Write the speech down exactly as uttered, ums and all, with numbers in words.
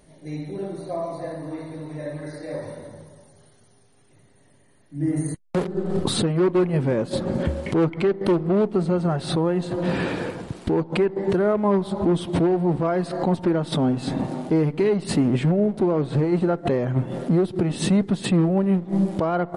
Leitura do Salmo zero oito no Guilherme Marcel. O Senhor do Universo, porque tumultas as nações, porque tramam os, os povos várias conspirações. Erguei-se junto aos reis da terra, e os princípios se unem para